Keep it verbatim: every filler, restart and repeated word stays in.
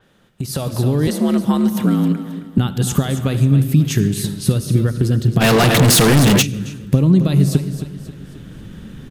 He saw a glorious one upon the throne, not described by human features so as to be represented by a likeness or image, but only by his